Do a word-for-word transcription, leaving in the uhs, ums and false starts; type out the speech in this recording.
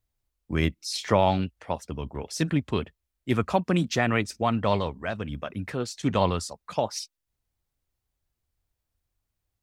with strong, profitable growth. Simply put, if a company generates one dollar of revenue but incurs two dollars of cost,